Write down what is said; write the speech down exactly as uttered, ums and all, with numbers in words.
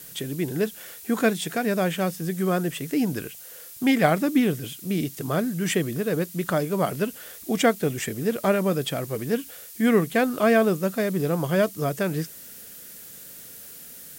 içeri binilir. Yukarı çıkar ya da aşağı sizi güvenli bir şekilde indirir. Milyarda birdir. Bir ihtimal düşebilir. Evet, bir kaygı vardır. Uçak da düşebilir. Araba da çarpabilir. Yürürken ayağınız da kayabilir ama hayat zaten risk.